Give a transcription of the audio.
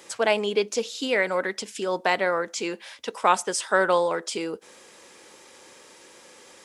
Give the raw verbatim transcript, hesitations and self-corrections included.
It's what I needed to hear in order to feel better or to to cross this hurdle or to